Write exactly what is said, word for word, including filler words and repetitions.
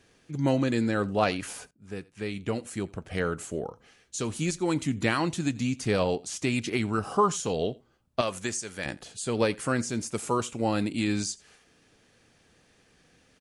moment in their life that they don't feel prepared for. So he's going to, down to the detail, stage a rehearsal of this event. So like, for instance, the first one is